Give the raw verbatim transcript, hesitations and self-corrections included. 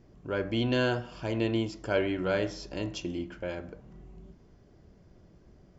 Ribena Hainanese Curry Rice and Chilli Crab